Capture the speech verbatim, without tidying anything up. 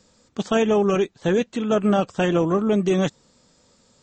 Bu saýlawlary Sowet ýyllaryna saýlawlar bilen deňeş